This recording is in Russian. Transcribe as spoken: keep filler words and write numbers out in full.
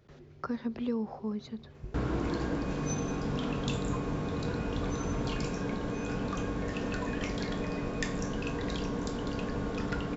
корабли уходят